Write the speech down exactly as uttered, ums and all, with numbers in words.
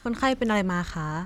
คนไข้เป็นอะไรมาคะ